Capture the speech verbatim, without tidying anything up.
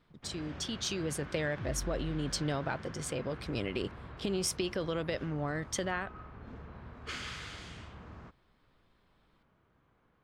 to teach you as a therapist what you need to know about the disabled community. Can you speak a little bit more to that?